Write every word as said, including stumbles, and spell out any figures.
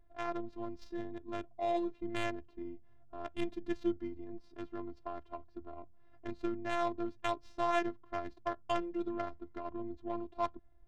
Adam's one sin, it led all of humanity uh, into disobedience, as Romans five talks about. And so now those outside of Christ are under the wrath of God. Romans one will talk about